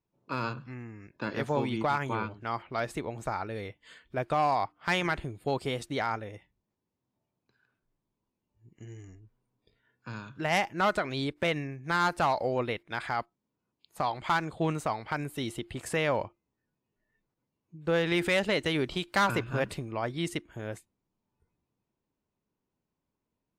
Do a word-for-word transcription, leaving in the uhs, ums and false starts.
อ่าอืมแต่ เอฟ โอ วี กว้างอยู่เนาะหนึ่งร้อยสิบองศาเลยแล้วก็ให้มาถึง โฟร์เค เอช ดี อาร์ เลยอืมอ่าและนอกจากนี้เป็นหน้าจอ โอ แอล อี ดี นะครับ สองพัน คูณ สองพันสี่สิบ พิกเซลโดย refresh rate จะอยู่ที่เก้าสิบเฮิร์ตซ์ถึงหนึ่งร้อยยี่สิบเฮิร์ตซ์